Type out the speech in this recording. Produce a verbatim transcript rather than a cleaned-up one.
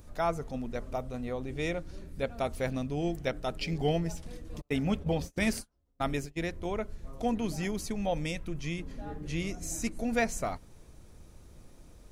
casa, como o deputado Daniel Oliveira, deputado Fernando Hugo, deputado Tim Gomes, que tem muito bom senso na mesa diretora, conduziu-se um momento de, de se conversar.